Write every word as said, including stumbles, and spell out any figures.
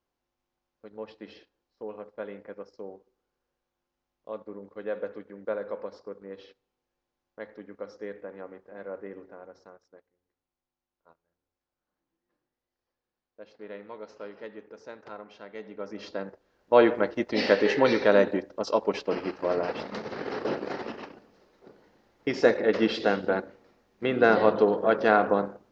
hogy most is szólhat felénk ez a szó. Add, Urunk, hogy ebbe tudjunk belekapaszkodni, és meg tudjuk azt érteni, amit erre a délutánra szánsz nekünk. Ámen. Testvéreim, magasztaljuk együtt a Szent Háromság egyik az Istent, valljuk meg hitünket, és mondjuk el együtt az apostoli hitvallást. Hiszek egy Istenben, mindenható Atyában,